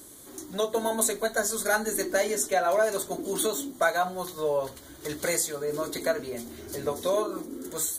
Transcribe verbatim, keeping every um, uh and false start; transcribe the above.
no tomamos en cuenta esos grandes detalles que a la hora de los concursos pagamos lo, el precio de no checar bien. El doctor pues